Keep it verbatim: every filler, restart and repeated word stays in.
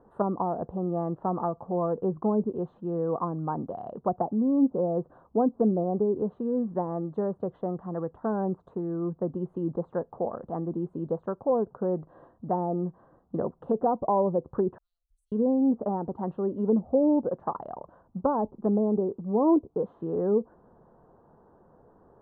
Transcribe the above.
from our opinion, from our court, is going to issue on Monday. What that means is once the mandate issues, then jurisdiction kind of returns to the D C District Court, and the D C District Court could then, you know, kick up all of its pre-trial proceedings and potentially even hold a trial. But the mandate won't issue